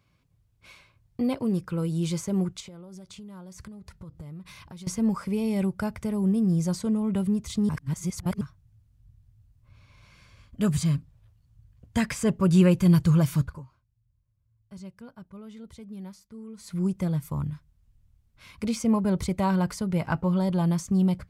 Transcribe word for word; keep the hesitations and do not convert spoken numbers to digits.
Neuniklo jí, že se mu čelo začíná lesknout potem a že se mu chvěje ruka, kterou nyní zasunul do vnitřní světla. Dobře, tak se podívejte na tuhle fotku, řekl a položil před ní na stůl svůj telefon. Když si mobil přitáhla k sobě a pohlédla na snímek,